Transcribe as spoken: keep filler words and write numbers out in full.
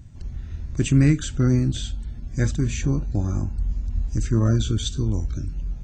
but you may experience after a short while, if your eyes are still open,